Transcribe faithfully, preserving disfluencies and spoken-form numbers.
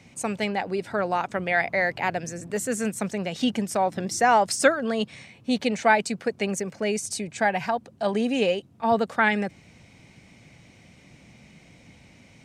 Something that we've heard a lot from Mayor Eric Adams is this isn't something that he can solve himself. Certainly, he can try to put things in place to try to help alleviate all the crime that